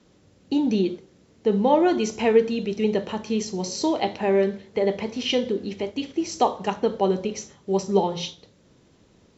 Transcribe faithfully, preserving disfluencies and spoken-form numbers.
Indeed, the moral disparity between the parties was so apparent that a petition to effectively stop gutter politics was launched.